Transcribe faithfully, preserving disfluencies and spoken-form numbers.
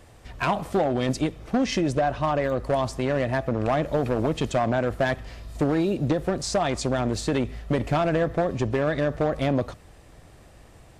Outflow winds, it pushes that hot air across the area. It happened right over Wichita. Matter of fact, three different sites around the city: Mid-Continent Airport, Jabera Airport, and McCall.